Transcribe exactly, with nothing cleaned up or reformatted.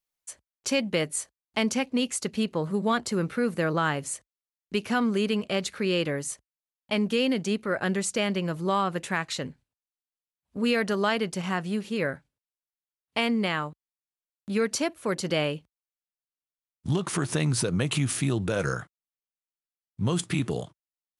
tidbits, and techniques to people who want to improve their lives, become leading-edge creators, and gain a deeper understanding of law of attraction. We are delighted to have you here. And now, your tip for today. Look for things that make you feel better. Most people,